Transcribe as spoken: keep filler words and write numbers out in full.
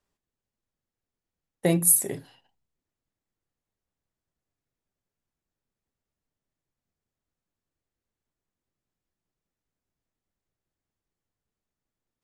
Tem que ser.